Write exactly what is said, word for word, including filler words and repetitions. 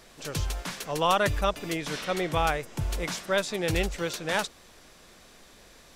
A lot of companies are coming by expressing an interest and asking